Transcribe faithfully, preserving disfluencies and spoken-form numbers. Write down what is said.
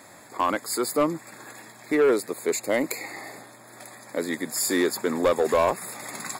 hydroponic system. Here is the fish tank. As you can see, it's been leveled off.